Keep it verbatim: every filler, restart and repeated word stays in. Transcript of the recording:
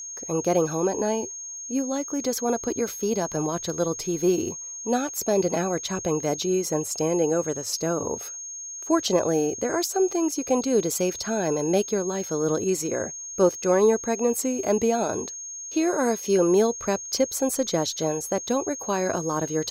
and getting home at night, you likely just want to put your feet up and watch a little T V, not spend an hour chopping veggies and standing over the stove. Fortunately, there are some things you can do to save time and make your life a little easier, both during your pregnancy and beyond. Here are a few meal prep tips and suggestions that don't require a lot of your